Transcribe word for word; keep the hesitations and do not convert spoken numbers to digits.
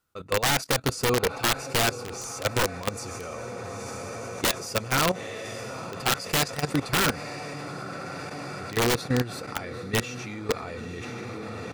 The last episode of Toxcast was several months ago. Yet somehow, the Toxcast has returned. Dear listeners, I have missed you. I have missed you.